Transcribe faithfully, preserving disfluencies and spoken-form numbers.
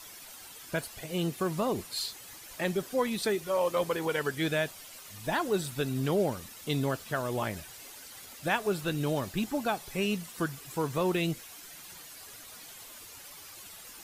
That's paying for votes. And before you say, no, nobody would ever do that, that was the norm in North Carolina. That was the norm. People got paid for, for voting